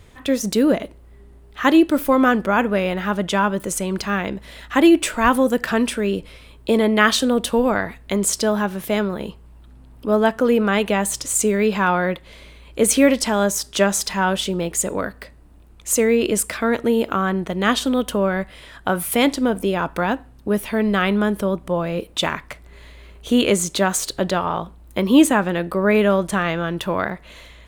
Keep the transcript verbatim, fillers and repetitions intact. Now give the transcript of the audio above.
actors do it? How do you perform on Broadway and have a job at the same time? How do you travel the country in a national tour and still have a family? Well, luckily, my guest, Siri Howard, is here to tell us just how she makes it work. Siri is currently on the national tour of Phantom of the Opera with her nine-month-old boy, Jack. He is just a doll, and he's having a great old time on tour.